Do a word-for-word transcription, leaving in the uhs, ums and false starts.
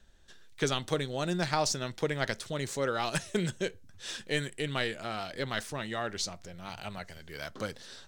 because I'm putting one in the house and I'm putting like a twenty footer out in the, in in my uh, in my front yard or something. I, I'm not gonna do that, but